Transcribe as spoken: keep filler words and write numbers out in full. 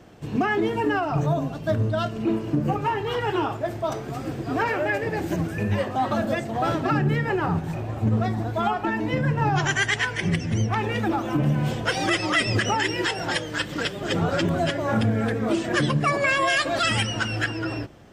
मैं नहीं बना तो मैं नहीं बना नहीं मैं नहीं बना मैं नहीं बना मैं नहीं बना मैं नहीं बना मैं नहीं बना